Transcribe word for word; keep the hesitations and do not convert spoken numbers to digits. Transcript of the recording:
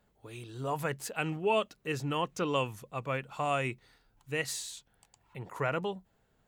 We love it. And what is not to love about how this incredible,